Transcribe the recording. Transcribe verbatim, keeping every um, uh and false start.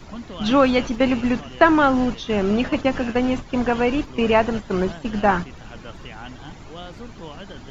Джой, я тебя люблю, ты самая лучшая. Мне хотя когда не с кем говорить, ты рядом со мной всегда.